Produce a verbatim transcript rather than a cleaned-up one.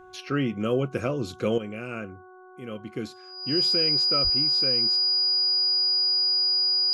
street know what the hell is going on, you know, because you're saying stuff, he's saying